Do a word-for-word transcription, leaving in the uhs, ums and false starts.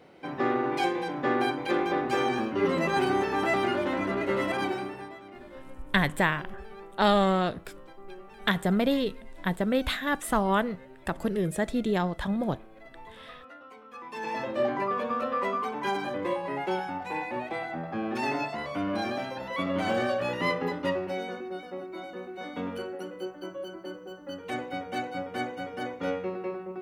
อาจจะเอ่ออาจจะไม่ได้อาจจะไม่ทาบซ้อนกับคนอื่นซะทีเดียวทั้งหมด